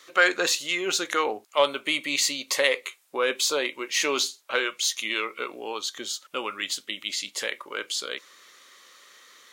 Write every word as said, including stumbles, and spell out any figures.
about this years ago on the B B C Tech website, which shows how obscure it was, because no one reads the B B C Tech website.